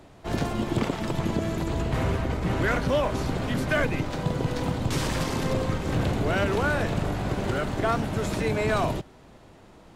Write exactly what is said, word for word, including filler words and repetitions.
We are close. Keep steady. Well, well. You have come to see me off.